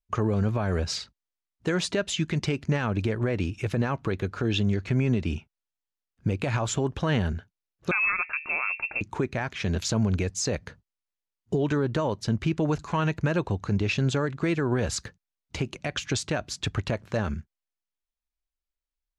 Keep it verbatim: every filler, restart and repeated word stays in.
coronavirus. There are steps you can take now to get ready if an outbreak occurs in your community. Make a household plan. Take quick action if someone gets sick. Older adults and people with chronic medical conditions are at greater risk. Take extra steps to protect them.